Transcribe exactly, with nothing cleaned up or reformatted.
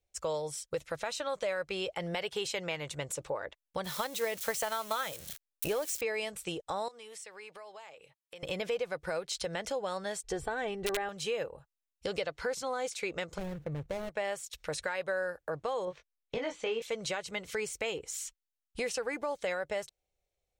goals with professional therapy and medication management support. one hundred percent online. You'll experience the all-new Cerebral Way, an innovative approach to mental wellness designed around you. You'll get a personalized treatment plan from a therapist, prescriber, or both in a safe and judgment-free space. Your Cerebral therapist